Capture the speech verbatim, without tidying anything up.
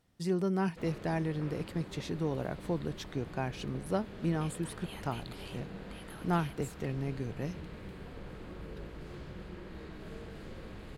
Yüzyılda nar defterlerinde ekmek çeşidi olarak fodla çıkıyor karşımıza. bin altı yüz kırk tarihli nar defterine göre